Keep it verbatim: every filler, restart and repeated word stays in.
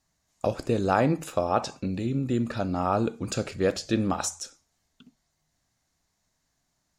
Auch der Leinpfad neben dem Kanal unterquert den Mast.